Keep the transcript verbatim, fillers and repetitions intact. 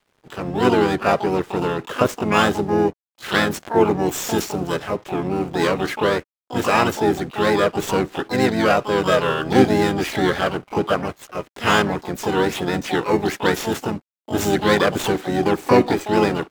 become really, really popular for their customizable, transportable systems that help to remove the overspray. This honestly is a great episode for any of you out there that are new to the industry or haven't put that much of time or consideration into your overspray system. This is a great episode for you. They're focused really in their